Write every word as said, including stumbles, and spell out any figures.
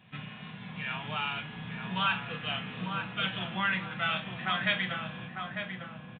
You know, uh, lots of them. Lots special warnings about how heavy the how heavy the